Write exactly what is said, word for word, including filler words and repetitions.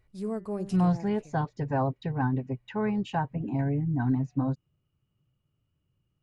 You are going to Moseley itself developed around a Victorian shopping area known as Moseley.